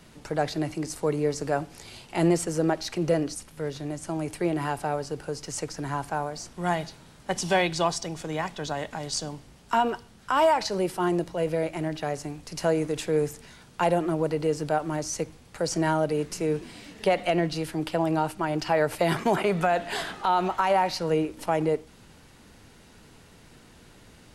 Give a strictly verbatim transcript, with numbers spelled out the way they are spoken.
production. I think it's forty years ago. And this is a much condensed version. It's only three and a half hours as opposed to six and a half hours. Right. That's very exhausting for the actors, I, I assume. Um, I actually find the play very energizing, to tell you the truth. I don't know what it is about my sick personality to get energy from killing off my entire family, but um, I actually find it